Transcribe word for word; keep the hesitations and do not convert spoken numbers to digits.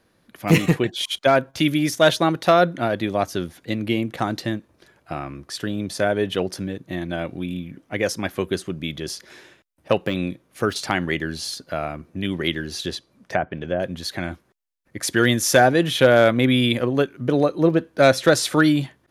Find me twitch.tv slash Lamatod. I do lots of in-game content, um, Extreme, Savage, Ultimate, and uh, we. I guess my focus would be just helping first-time raiders, uh, new raiders, just tap into that and just kind of experience Savage, uh, maybe a, li- bit, a little bit uh, stress-free